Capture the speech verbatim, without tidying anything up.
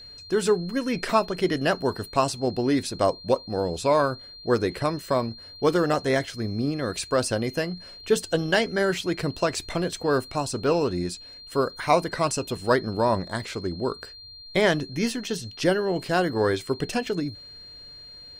There's a really complicated network of possible beliefs about what morals are, where they come from, whether or not they actually mean or express anything, just a nightmarishly complex Punnett square of possibilities for how the concepts of right and wrong actually work. And these are just general categories for potentially